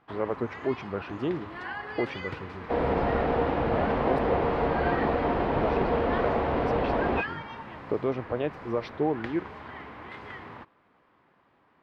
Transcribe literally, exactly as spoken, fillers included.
Зарабатывать очень большие деньги. Очень большие деньги. Просто космические большие. Кто должен понять, за что мир